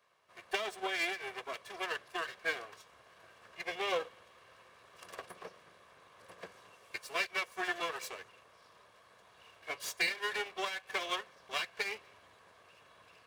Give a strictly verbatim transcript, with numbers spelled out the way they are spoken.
It does weigh in at about two hundred thirty pounds, even though it's light enough for your motorcycle. Comes standard in black color, black paint.